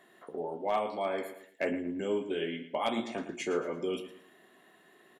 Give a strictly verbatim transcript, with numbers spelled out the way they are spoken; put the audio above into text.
or wildlife, and you know the body temperature of those